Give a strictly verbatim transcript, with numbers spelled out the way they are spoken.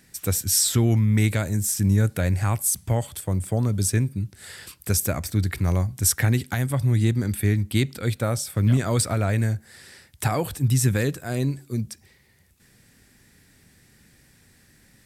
Das ist so mega inszeniert. Dein Herz pocht von vorne bis hinten. Das ist der absolute Knaller. Das kann ich einfach nur jedem empfehlen. Gebt euch das von ja. mir aus alleine. Taucht in diese Welt ein und